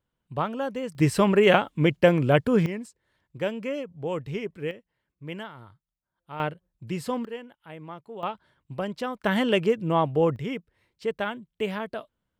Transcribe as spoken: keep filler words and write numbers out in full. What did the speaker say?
ᱵᱟᱝᱞᱟᱫᱮᱥ ᱫᱤᱥᱚᱢ ᱨᱮᱭᱟᱜ ᱢᱤᱫᱴᱟᱝ ᱞᱟᱹᱴᱩ ᱦᱤᱸᱥ ᱜᱟᱝᱜᱮᱭᱚ ᱵᱼᱰᱷᱤᱯ ᱨᱮ ᱢᱮᱱᱟᱜᱼᱟ ᱟᱨ ᱫᱤᱥᱚᱢ ᱨᱮᱱ ᱟᱭᱢᱟ ᱠᱚᱣᱟᱜ ᱵᱟᱧᱪᱟᱣ ᱛᱟᱦᱮᱸᱱ ᱞᱟᱹᱜᱤᱫ ᱱᱚᱶᱟ ᱵᱼᱰᱷᱤᱯ ᱪᱮᱛᱟᱱ ᱴᱮᱦᱟᱴ